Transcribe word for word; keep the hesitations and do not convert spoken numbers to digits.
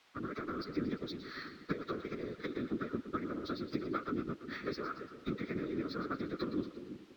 Pero todo lo que genere el, el, el, el, el, vamos a decir, principal también, ¿no? Ese va a ser interesante, a partir de todos.